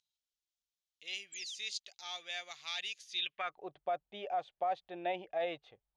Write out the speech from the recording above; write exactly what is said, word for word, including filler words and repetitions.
एहि विशिष्ट आ व्यावहारिक शिल्पक उत्पत्ति स्पष्ट नहि अछि